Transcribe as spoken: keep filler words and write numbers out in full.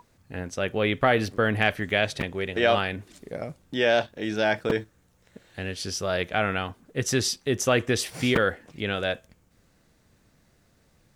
And it's like, well, you probably just burn half your gas tank waiting yep. in line. Yeah. Yeah, exactly. And it's just like, I don't know. It's just, it's like this fear, you know, that